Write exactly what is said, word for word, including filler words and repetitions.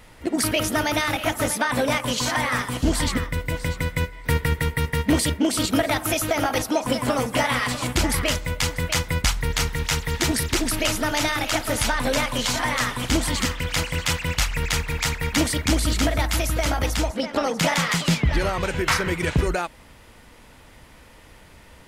Úspěch znamená nechat se zvát do nějakých šarát. Musíš Musí, musíš mrdat systém, abys mohl mít plnou garáž. Úspěch Úspěch, úspěch znamená nechat se zvát do nějakých šarát. Musíš Musí, musíš mrdat systém, abys mohl mít plnou garáž. Dělám rapy v zemi, kde prodám